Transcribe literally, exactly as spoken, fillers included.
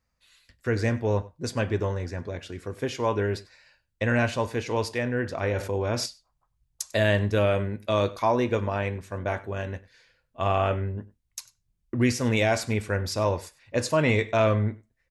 For example, this might be the only example actually. For fish oil, there's International Fish Oil Standards, I F O S. And um, a colleague of mine from back when um, recently asked me for himself. It's funny. Um,